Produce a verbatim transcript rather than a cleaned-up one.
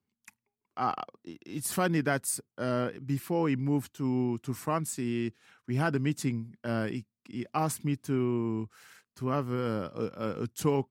uh, it's funny that uh, before he moved to, to France, he, we had a meeting. Uh, he, he asked me to to have a, a, a talk